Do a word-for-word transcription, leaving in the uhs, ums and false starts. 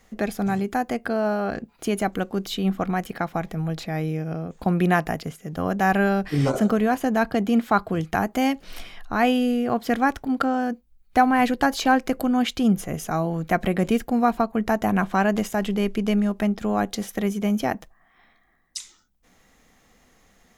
personalitate că ție ți-a plăcut și informatica foarte mult și ai combinat aceste două, dar da. Sunt curioasă dacă din facultate ai observat cum că te-au mai ajutat și alte cunoștințe sau te-a pregătit cumva facultatea în afară de stagiul de epidemio pentru acest rezidențiat?